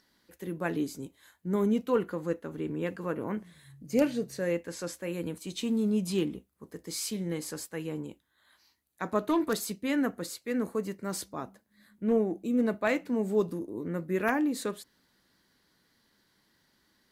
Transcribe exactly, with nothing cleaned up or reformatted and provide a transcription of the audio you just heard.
некоторые болезни. Но не только в это время. Я говорю, он держится, это состояние, в течение недели. Вот это сильное состояние. А потом постепенно, постепенно уходит на спад. Ну, именно поэтому воду набирали, собственно.